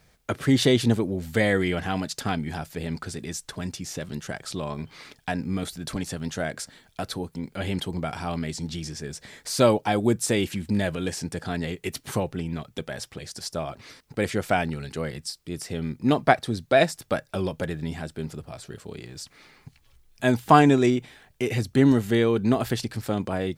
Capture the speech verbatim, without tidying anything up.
appreciation of it will vary on how much time you have for him, because it is twenty-seven tracks long, and most of the twenty-seven tracks are talking are him talking about how amazing Jesus is. So I would say if you've never listened to Kanye, it's probably not the best place to start. But if you're a fan, you'll enjoy it. It's it's him not back to his best, but a lot better than he has been for the past three or four years. And finally, it has been revealed, not officially confirmed by